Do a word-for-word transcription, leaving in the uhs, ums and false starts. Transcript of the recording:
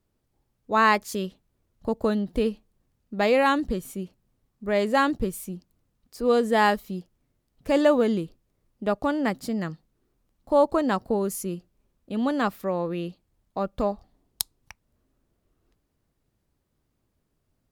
waakye, kokonte, bayram mpesi, brɛza mpesi, tuwo zafi, kelewele, dɔkon na chinam, koko na kose, emu na frɔwe, ɔtɔ.